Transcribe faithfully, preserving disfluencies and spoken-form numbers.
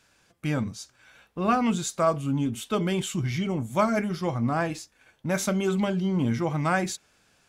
apenas. Lá nos Estados Unidos também surgiram vários jornais nessa mesma linha, jornais